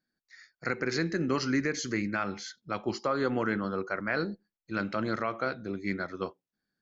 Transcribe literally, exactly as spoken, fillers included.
Representen dos líders veïnals, la Custòdia Moreno del Carmel i l'Antònia Roca del Guinardó.